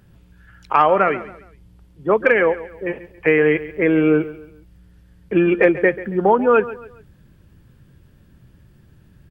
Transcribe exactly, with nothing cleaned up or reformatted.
Ahora bien, yo creo que el, el, el testimonio del